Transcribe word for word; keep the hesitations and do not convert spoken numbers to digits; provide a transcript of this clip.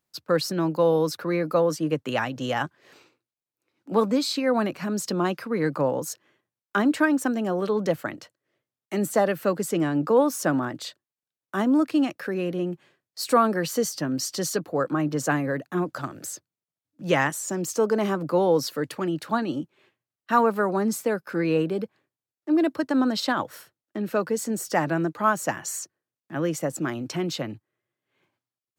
personal goals, career goals, you get the idea. Well, this year when it comes to my career goals, I'm trying something a little different. Instead of focusing on goals so much, I'm looking at creating stronger systems to support my desired outcomes. Yes, I'm still going to have goals for twenty twenty. However, once they're created, I'm going to put them on the shelf and focus instead on the process. At least that's my intention.